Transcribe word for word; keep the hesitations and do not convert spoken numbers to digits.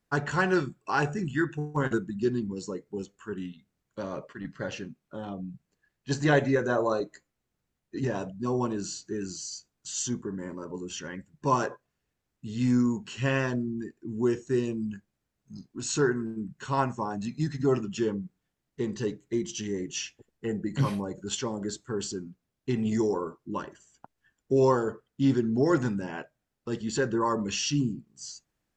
I kind of I think your point at the beginning was like was pretty uh pretty prescient. Um just the idea that like yeah, no one is is Superman levels of strength, but you can within certain confines you, you could go to the gym and take H G H and become like the strongest person in your life. Or even more than that, like you said, there are machines